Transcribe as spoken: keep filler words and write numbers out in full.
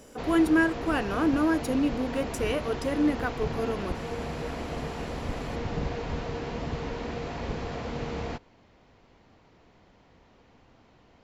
Japuonj mar kwano nowacho ni buge te oterne kapok oromo